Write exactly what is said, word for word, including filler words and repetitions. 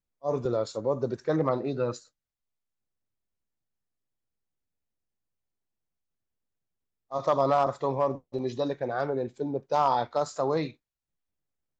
ارض العصابات ده بيتكلم عن ايه ده يا اسطى؟ اه طبعا اعرف توم هاردي، مش ده اللي كان عامل الفيلم بتاع كاستاوي؟